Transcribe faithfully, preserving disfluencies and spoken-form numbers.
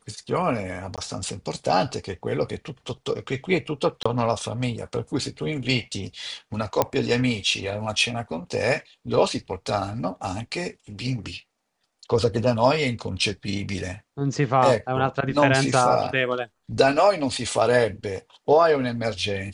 questione abbastanza importante, che è quello che, tutto, atto- che qui è tutto attorno alla famiglia, per cui se tu inviti una coppia di amici a una cena con te, loro si porteranno anche i bimbi, cosa che da noi è inconcepibile. Non si fa, è Ecco, un'altra non si differenza fa. notevole. Da noi non si farebbe, o hai un'emergenza